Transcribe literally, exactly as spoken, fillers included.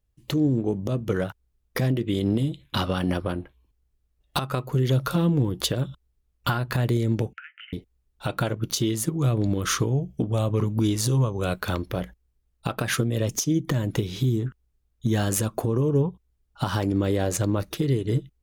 Tungo Barbara kandi biine abaana bana. Akakurira kamwokya akarembo akaribukyezi bwa bumosho bwa burugwizoba bwa Kampala. Akashomera Kitante Hill yaza Kororo ahanyuma yaza Makerere